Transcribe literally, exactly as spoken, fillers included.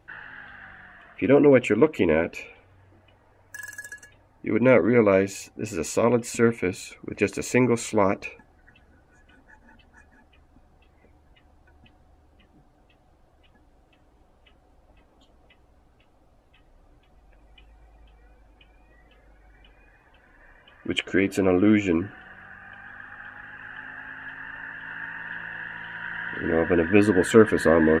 If you don't know what you're looking at, you would not realize this is a solid surface with just a single slot. Which creates an illusion, you know, of an invisible surface almost.